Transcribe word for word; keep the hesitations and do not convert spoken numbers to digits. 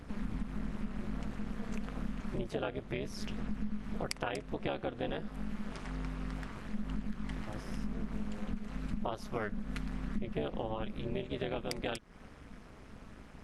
नीचे लाके पेस्ट और टाइप को क्या कर देना है, पासवर्ड, ठीक है। और ईमेल की जगह पे हम क्या